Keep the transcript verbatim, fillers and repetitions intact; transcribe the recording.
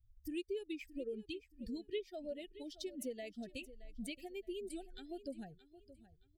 তৃতীয় বিস্ফোরণটি ধুবড়ী শহরের পশ্চিম জেলায় ঘটে, যেখানে তিনজন আহত হয়।